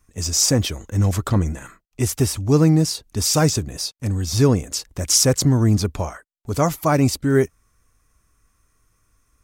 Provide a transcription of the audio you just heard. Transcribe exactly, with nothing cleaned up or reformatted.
is essential in overcoming them. It's this willingness, decisiveness, and resilience that sets Marines apart. With our fighting spirit,